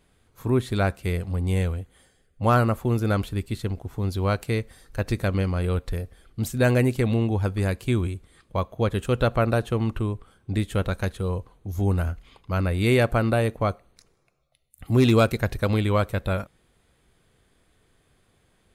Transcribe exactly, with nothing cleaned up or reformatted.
furushi lake mwenyewe. Mwanafunzi na mshirikishe mkufunzi wake katika mema yote. Msidanganyike, Mungu hadhihakiwi, kwa kuwa chochote apandacho mtu ndicho atakachovuna. Maana yeye apandaye kwa mwili wake katika mwili wake ata